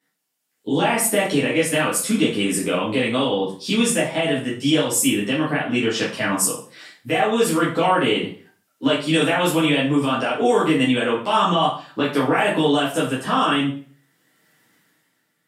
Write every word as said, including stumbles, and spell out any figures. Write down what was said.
Last decade, I guess now it's two decades ago, I'm getting old, he was the head of the D L C, the Democrat Leadership Council. That was regarded, like, you know, that was when you had move on dot org and then you had Obama, like the radical left of the time.